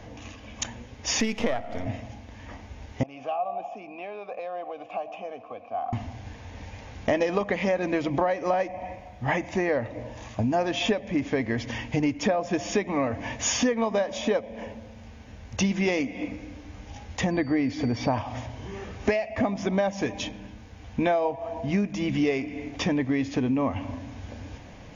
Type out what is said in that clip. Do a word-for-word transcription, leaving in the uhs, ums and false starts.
sea captain, and he's out on the sea near the area where the Titanic went down. And they look ahead, and there's a bright light right there. Another ship, he figures. And he tells his signaler, signal that ship, deviate ten degrees to the south. Back comes the message. No, you deviate ten degrees to the north.